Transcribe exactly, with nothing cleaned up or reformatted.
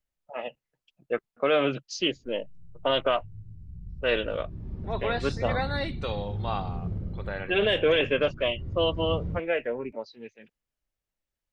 はい。いや、これは難しいですね。なかなか伝えるのが。まあ、これ確かに、は知らブタン。ないと、まあ、答えられ知らないないですね。と無理ですね。確かに。想像考えても無理かもしれないですね。